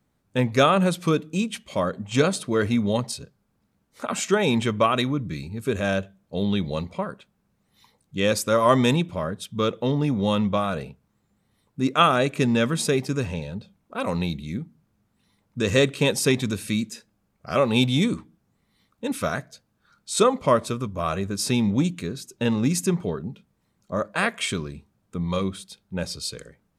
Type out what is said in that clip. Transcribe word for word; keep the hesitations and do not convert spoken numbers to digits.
And God has put each part just where He wants it. How strange a body would be if it had only one part. Yes, there are many parts, but only one body. The eye can never say to the hand, I don't need you. The head can't say to the feet, I don't need you. In fact, some parts of the body that seem weakest and least important are actually the most necessary.